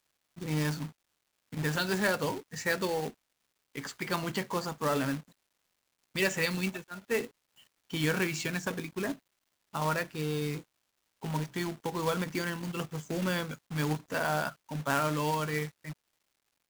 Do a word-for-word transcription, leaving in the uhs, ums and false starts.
Y eso. Interesante ese dato. Ese dato explica muchas cosas probablemente. Mira, sería muy interesante que yo revisione esa película. Ahora que como que estoy un poco igual metido en el mundo de los perfumes. Me, me gusta comparar olores.